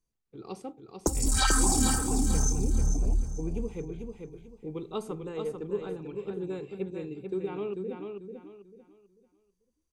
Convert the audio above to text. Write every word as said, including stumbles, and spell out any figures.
القصب القصب وبيجيبوا حبر بيجيبوا حبر وبالقصب ده يعتبروه قلم، والحبر ده الحبر اللي بتوجع نار.